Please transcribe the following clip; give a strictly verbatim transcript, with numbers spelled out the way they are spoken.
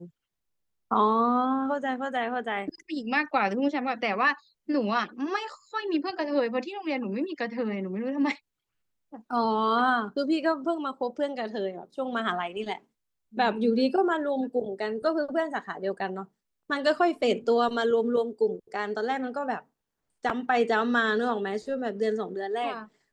อ๋อเข้าใจเข้าใจเข้าใจผู้หญิงมากกว่าหรือผู้ชายมากกว่าแต่ว่าหนูอ่ะไม่ค่อยมีเพื่อนกระเทยเพราะที่โรงเรียนหนูไม่มีกระเทยหนูไม่รู้ทำไมอ๋อคือพี่ก็เพิ่งมาคบเพื่อนกระเทยแบบช่วงมหาลัยนี่แหละอืแบบอยู่ดีก็มมารวมกลุ่มกันก็คือเพื่อนสาขาเดียวกันเนาะมันก็ค่อยเฟดตัวมารวมรวมกลุ่มกันตอนแรกมันก็แบบจำไปจำมานึกออกไหมช่วงแบบเดือนสองเดือนแรกค่ะ